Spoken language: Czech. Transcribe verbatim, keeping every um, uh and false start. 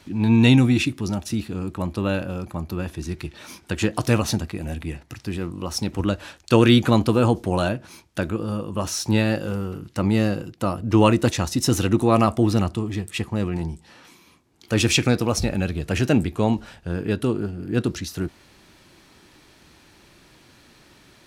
nejnovějších poznatcích kvantové, kvantové fyziky. Takže, a to je vlastně taky energie, protože vlastně podle teorii kvantového pole, tak vlastně tam je ta dualita částice zredukovaná pouze na to, že všechno je vlnění. Takže všechno je to vlastně energie. Takže ten Bicom je to, je to přístroj.